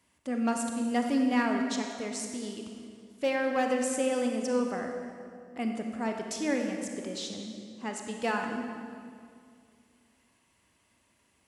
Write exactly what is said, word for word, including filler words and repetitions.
There must be nothing now to check their speed. Fair weather sailing is over, and the privateering expedition has begun.